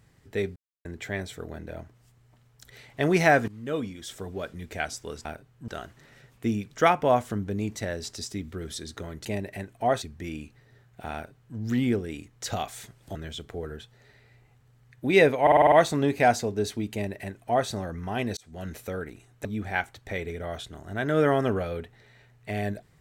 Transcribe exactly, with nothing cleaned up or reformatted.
they've been in the transfer window. And we have no use for what Newcastle has done. The drop-off from Benitez to Steve Bruce is going to and, and R C B uh, really tough on their supporters. We have Arsenal Newcastle this weekend, and Arsenal are minus one thirty that you have to pay to get Arsenal. And I know they're on the road, and